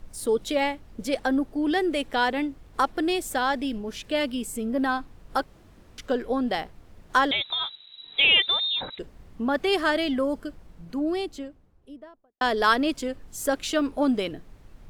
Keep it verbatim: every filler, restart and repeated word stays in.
सोचेआ ऐ जे अनुकूलन दे कारण अपने साह् दी मुश्कै गी सिंघना मुश्कल होंदा ऐ। मते हारे लोक दुएं च इदा पता लाने च सक्षम होंदे न।